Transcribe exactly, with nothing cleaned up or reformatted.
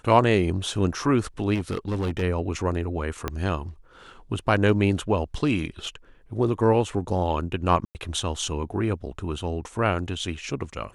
Don Ames, who in truth believed that Lily Dale was running away from him, was by no means well pleased, and when the girls were gone did not make himself so agreeable to his old friend as he should have done.